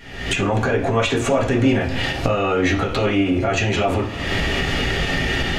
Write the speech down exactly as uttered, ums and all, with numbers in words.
Un om care cunoaște foarte bine uh, jucătorii ajuns la vârf.